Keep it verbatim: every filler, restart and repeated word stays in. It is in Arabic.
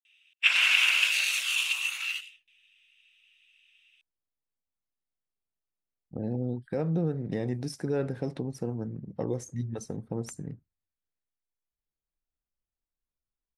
آه، الكلام ده من يعني الديسك ده دخلته مثلا من أربع سنين مثلا خمس سنين.